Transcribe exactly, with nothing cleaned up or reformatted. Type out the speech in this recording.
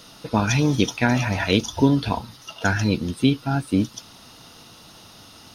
話興業街係喺觀塘，但係唔知巴士